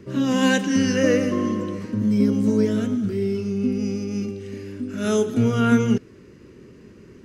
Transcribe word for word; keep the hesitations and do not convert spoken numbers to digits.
hát lên niềm vui an bình hào quang.